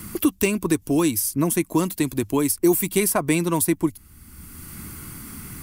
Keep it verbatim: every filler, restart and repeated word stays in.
Muito tempo depois, não sei quanto tempo depois, eu fiquei sabendo, não sei por